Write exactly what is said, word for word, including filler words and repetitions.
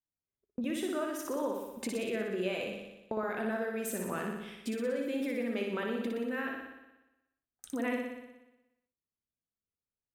You should go to school to get your M B A. Or another recent one, do you really think you're going to make money doing that? When I